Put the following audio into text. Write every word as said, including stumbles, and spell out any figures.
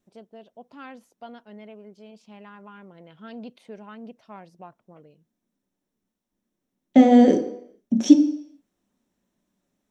Cıdır. O tarz bana önerebileceğin şeyler var mı? Hani hangi tür, hangi tarz bakmalıyım? Eee, fi